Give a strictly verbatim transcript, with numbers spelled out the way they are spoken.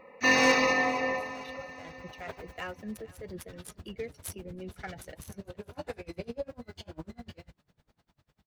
It attracted thousands of citizens eager to see the new premises.